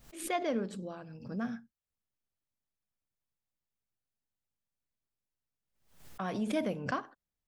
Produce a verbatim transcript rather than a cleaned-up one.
일 세대를 좋아하는구나. 아, 이 세대인가?